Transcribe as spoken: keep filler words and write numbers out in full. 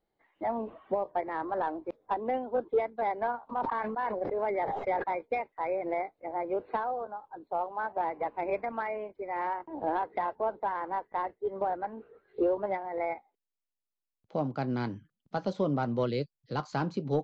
ยังบอกไปหน้ามาหลังอันนึงคนเขียนไปเนาะมาผ่านบ้านก็คือว่าอยากอยากให้แก้ไขแหละอยากให้หยุดเช้าเนาะอันสองมากก็อยากให้เฮ็ดทำไมสินะรักษาความสะอาดรักษากินบ่อยมันผิวมันยังไงแหละพร้อมกันนั้นประชาชนบ้านบ่อเหล็กหลักสามสิบหก